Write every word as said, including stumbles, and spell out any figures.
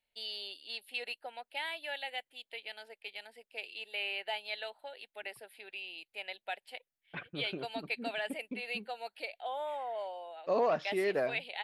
Y, y Fury como que, ay, hola gatito, yo no sé qué, yo no sé qué, y le daña el ojo y por eso Fury tiene el parche. Y ahí como que cobra sentido y como que, oh, Oh, como que así así era. fue.